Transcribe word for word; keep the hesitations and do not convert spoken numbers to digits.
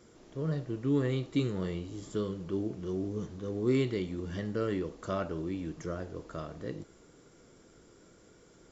don't have to do anything [what] it's the the the the way that you handle your car the way you drive your car that